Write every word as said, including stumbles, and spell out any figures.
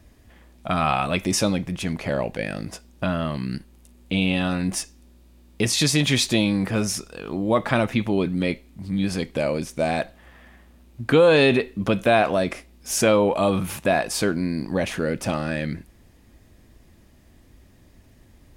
Uh, like they sound like the Jim Carroll band. Um, and it's just interesting because what kind of people would make music that was that good, but that like so of that certain retro time.